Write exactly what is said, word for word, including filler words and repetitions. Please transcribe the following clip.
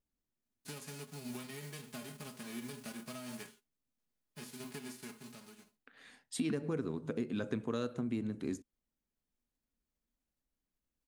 Estoy haciendo como un buen inventario para tener inventario para vender. Eso es lo que le estoy apuntando yo. Sí, de acuerdo. Ta- eh, La temporada también es